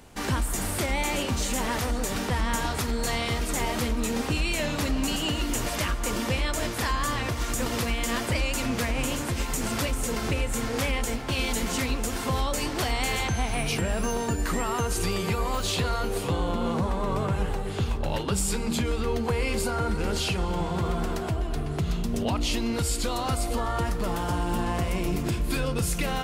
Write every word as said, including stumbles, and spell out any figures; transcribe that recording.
Listen to the waves on the shore, watching the stars fly by, fill the sky.